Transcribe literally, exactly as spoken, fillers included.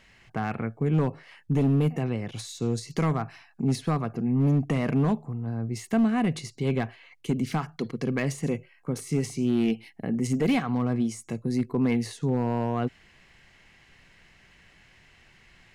quello del metaverso. Si trova il suo avatar in un interno con vista mare, ci spiega che di fatto potrebbe essere qualsiasi eh, desideriamo la vista, così come il suo